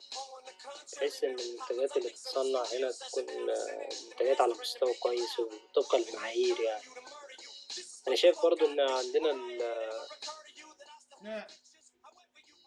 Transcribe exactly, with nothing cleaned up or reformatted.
بحيث إن المنتجات اللي بتتصنّع هنا تكون منتجات على مستوى كويس وطبقًا للمعايير يعني. أنا شايف برضه إن عندنا ال